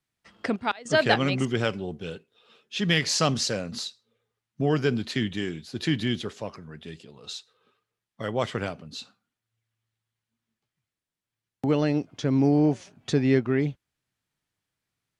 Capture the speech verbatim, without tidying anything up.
comprised okay, of. That I'm going to move ahead a little bit. She makes some sense more than the two dudes. The two dudes are fucking ridiculous. All right, watch what happens. Willing to move to the agree?